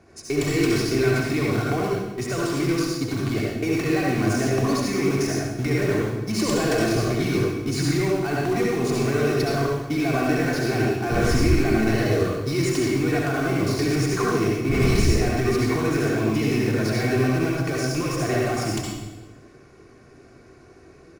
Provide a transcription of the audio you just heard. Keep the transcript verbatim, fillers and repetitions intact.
Entre ellos, el anfitrión Japón, Estados Unidos y Turquía. Entre lágrimas y algunos tiro mexa, Guerrero hizo gala de su apellido y subió al podio con sombrero de charro y la bandera nacional al recibir la medalla de oro. Y es que no era para menos, el festejo de medirse ante los mejores de la contienda internacional de matemáticas no estaría fácil.